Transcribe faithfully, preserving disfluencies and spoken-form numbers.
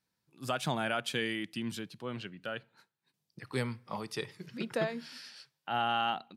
začal najradšej tým, že ti poviem, že vítaj. Ďakujem, ahojte. Vítaj. A